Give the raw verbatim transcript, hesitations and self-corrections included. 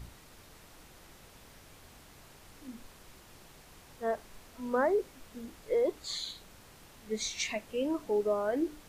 That might be it. Just checking, hold on.